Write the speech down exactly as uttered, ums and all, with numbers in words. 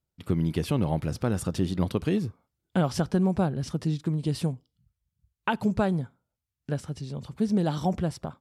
La communication ne remplace pas la stratégie de l'entreprise ? Alors, certainement pas. La stratégie de communication accompagne la stratégie d'entreprise, mais la remplace pas.